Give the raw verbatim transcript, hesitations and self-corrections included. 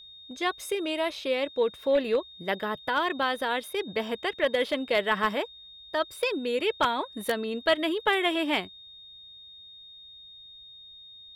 जब से मेरा शेयर पोर्टफोलियो लगातार बाजार से बेहतर प्रदर्शन कर रहा है, तब से मेरे पाँव ज़मीन पर नहीं पड़ रहे हैं।